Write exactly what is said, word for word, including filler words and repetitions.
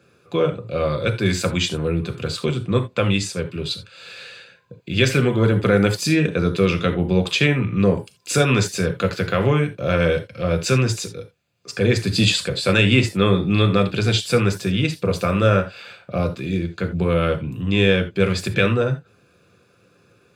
Это и с обычной валютой происходит, но там есть свои плюсы. Если мы говорим про эн эф ти, это тоже как бы блокчейн, но ценности как таковой, ценность скорее эстетическая. То есть она есть, но, но надо признать, что ценность есть, просто она как бы не первостепенная.